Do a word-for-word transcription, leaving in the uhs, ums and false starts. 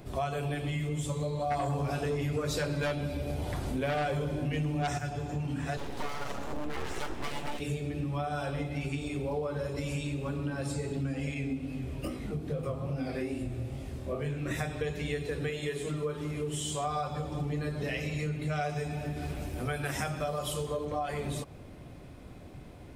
قال النبي صلى الله عليه وسلم لا يؤمن أحدكم حتى أكون أحب إليه من والده وولده والناس أجمعين متفق عليه. وبالمحبة يتميز الولي الصادق من الدعي الكاذب. فمن أحب رسول الله